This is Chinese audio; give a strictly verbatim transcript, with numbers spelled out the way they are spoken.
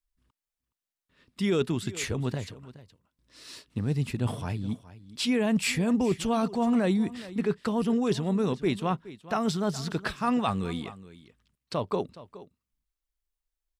第二度是全部带走了。你们一定觉得怀疑，既然全部抓光了，那个高中为什么没有被抓？当时他只是个康王而已、啊，照够。